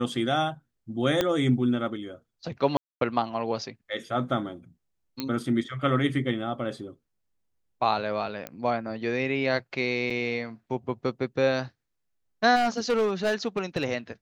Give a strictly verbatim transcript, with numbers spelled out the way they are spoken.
velocidad, vuelo y invulnerabilidad. O sea, es como Superman o algo así. Exactamente. Mm, Pero sin visión calorífica ni nada parecido. Vale, vale. Bueno, yo diría que... pu- pu- pu- pu- pu- Ah, ese es el súper inteligente.